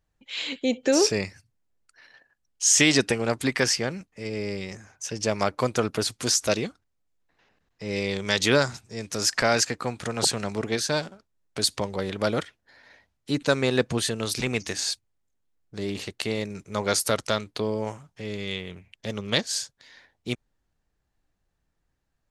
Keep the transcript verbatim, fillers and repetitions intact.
¿Y tú? Sí. Sí, yo tengo una aplicación, eh, se llama Control Presupuestario. Eh, me ayuda. Entonces, cada vez que compro, no sé, una hamburguesa, pues pongo ahí el valor. Y también le puse unos límites. Le dije que n- no gastar tanto eh, en un mes. Y